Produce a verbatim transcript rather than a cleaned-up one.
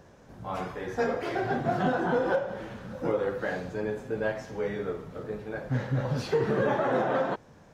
on Facebook for their friends, and it's the next wave of, of internet technology.